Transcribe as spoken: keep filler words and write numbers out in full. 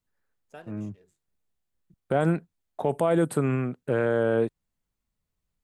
Sen ne Hmm. düşünüyorsun? Ben Copilot'un e,